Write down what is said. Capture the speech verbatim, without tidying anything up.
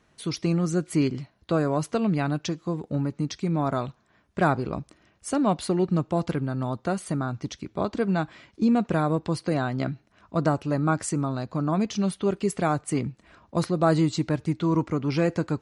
suštinu za cilj. To je uostalom Janačekov umetnički moral. Pravilo. Samo apsolutno potrebna nota, semantički potrebna, ima pravo postojanja. Odatle maksimalna ekonomičnost u orkestraciji. Oslobađajući partituru produžetaka